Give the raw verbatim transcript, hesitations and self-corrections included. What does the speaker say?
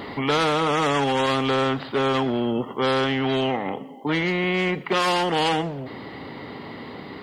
وَلَسَوْفَ يُعْطِيكَ رَبُّكَ